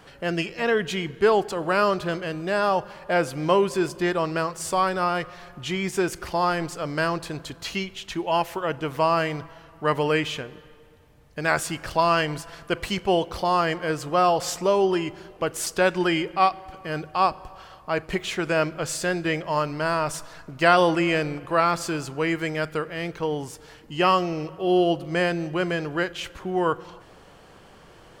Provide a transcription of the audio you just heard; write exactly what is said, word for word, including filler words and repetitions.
and the energy built around him. And now, as Moses did on Mount Sinai, Jesus climbs a mountain to teach, to offer a divine revelation. And as he climbs, the people climb as well, slowly but steadily up and up. I picture them ascending en masse, Galilean grasses waving at their ankles, young, old, men, women, rich, poor,